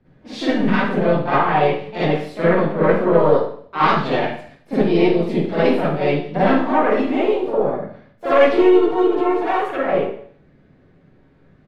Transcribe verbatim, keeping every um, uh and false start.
shouldn't have to go buy an external peripheral object to be able to play something that I'm already paying for. So I can't even play Majora's Mask right.